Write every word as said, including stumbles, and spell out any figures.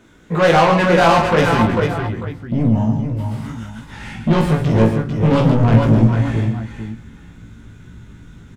Great, I'll remember that. I'll pray for you. You won't. You won't. You'll forgive. More than likely.